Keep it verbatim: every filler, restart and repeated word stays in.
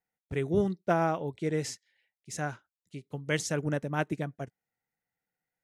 pregunta o quieres quizás que converse alguna temática en particular.